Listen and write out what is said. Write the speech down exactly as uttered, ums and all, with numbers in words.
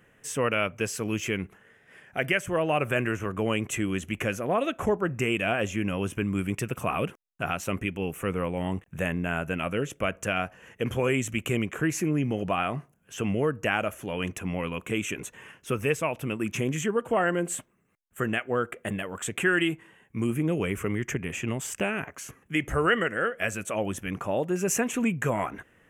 sort of the solution, I guess where a lot of vendors were going to is because a lot of the corporate data, as you know, has been moving to the cloud. Uh, some people further along than uh, than others, but uh, employees became increasingly mobile, so more data flowing to more locations. So this ultimately changes your requirements for network and network security, moving away from your traditional stacks. The perimeter, as it's always been called, is essentially gone.